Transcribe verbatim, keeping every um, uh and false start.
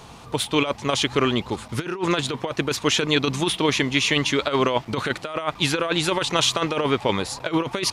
Postulat naszych rolników: wyrównać dopłaty bezpośrednie do dwieście osiemdziesiąt euro do hektara i zrealizować nasz sztandarowy pomysł. Europejski